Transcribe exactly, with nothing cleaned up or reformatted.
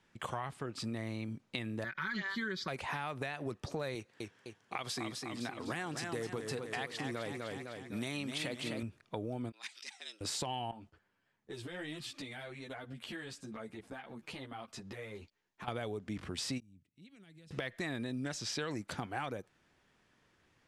Crawford's name in that. I'm yeah. curious, like, how that would play. Obviously, obviously he's not around today, but to actually, like, like, like name checking a woman like that in the song is very interesting. I, you know, I'd be curious to, like, if that would came out today, how that would be perceived. Even, I guess, back then, and didn't necessarily come out at